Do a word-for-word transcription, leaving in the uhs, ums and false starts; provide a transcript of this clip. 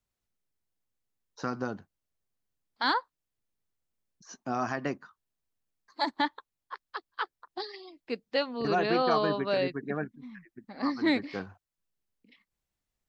Sir दर्द। हाँ। Headache. कितने एक बार बुरे रिपीट कर, हो रिपीट कर, रिपीट कर, रिपीट कर, वापस रिपीट कर।